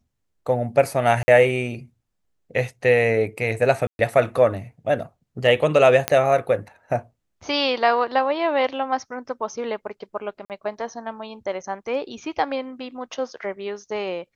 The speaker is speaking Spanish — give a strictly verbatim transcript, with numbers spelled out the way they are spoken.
con un personaje ahí, este, que es de la familia Falcone. Bueno, ya ahí cuando la veas te vas a dar cuenta. Sí, la, vo- la voy a ver lo más pronto posible porque por lo que me cuentas suena muy interesante. Y sí, también vi muchos reviews